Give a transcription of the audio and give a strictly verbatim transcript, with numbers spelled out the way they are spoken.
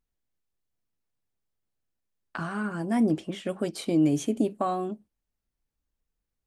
啊，那你平时会去哪些地方？